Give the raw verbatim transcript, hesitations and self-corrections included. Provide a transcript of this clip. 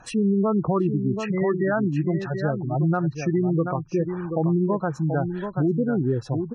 수 있는 건 거리두기, 최대한 이동 자제하고 만남 줄이는 것밖에 없는 것 같습니다. 모두를 위해서